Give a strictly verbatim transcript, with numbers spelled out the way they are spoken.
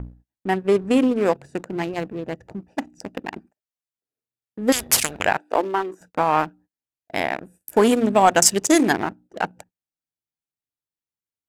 Men vi vill ju också kunna erbjuda ett komplett sortiment. Vi tror att om man ska eh, få in vardagsrutinen att, att